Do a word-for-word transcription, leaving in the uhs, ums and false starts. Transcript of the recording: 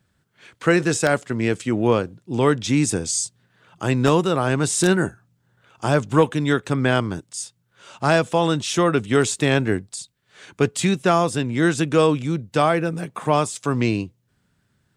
Pray this after me if you would. Lord Jesus, I know that I am a sinner. I have broken your commandments. I have fallen short of your standards. But two thousand years ago, you died on that cross for me.